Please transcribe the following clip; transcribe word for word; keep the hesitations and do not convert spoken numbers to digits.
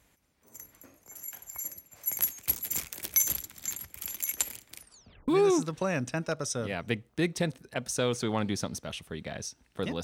Maybe this is the plan. tenth episode. Yeah, big big tenth episode. So we want to do something special for you guys, for yeah. the listeners.